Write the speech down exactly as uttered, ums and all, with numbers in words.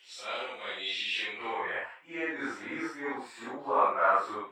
Самая нищенковая и обезлизил всю плантацию.